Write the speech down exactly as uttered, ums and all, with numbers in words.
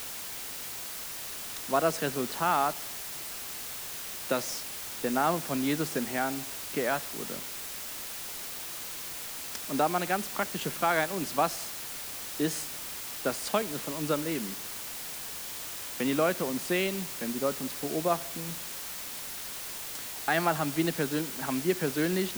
war das Resultat, dass der Name von Jesus, dem Herrn, geehrt wurde. Und da mal eine ganz praktische Frage an uns. Was ist das Zeugnis von unserem Leben? Wenn die Leute uns sehen, wenn die Leute uns beobachten. Einmal haben wir, eine Persön- haben wir persönlich